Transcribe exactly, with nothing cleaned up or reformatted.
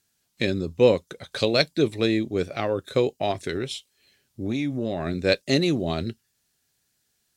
In the book, collectively with our co-authors, we warn that anyone